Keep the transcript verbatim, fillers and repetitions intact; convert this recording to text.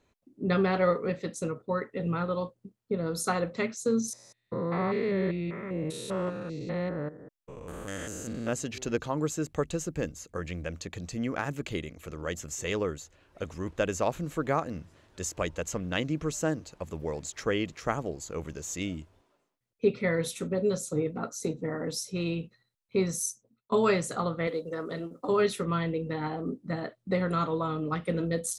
no matter if it's in a port in my little, you know, side of Texas. Message to the Congress's participants, urging them to continue advocating for the rights of sailors, a group that is often forgotten, despite that some ninety percent of the world's trade travels over the sea. He cares tremendously about seafarers. He, he's always elevating them and always reminding them that they are not alone, like in the midst